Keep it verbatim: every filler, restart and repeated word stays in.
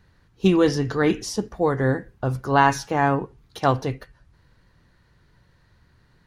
He was a great supporter of Glasgow Celtic.